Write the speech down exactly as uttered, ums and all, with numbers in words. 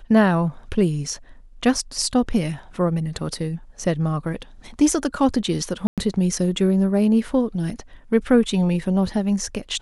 "Now, please, just stop here for a minute or two," said Margaret. "These are the cottages that haunted me so during the rainy fortnight, reproaching me for not having sketched